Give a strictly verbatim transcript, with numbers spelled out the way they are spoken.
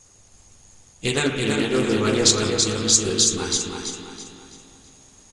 Era el primero de varias creaciones de Smash.